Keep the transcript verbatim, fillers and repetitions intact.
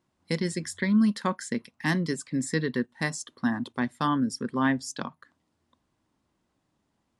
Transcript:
It is extremely toxic and is considered a pest plant by farmers with livestock.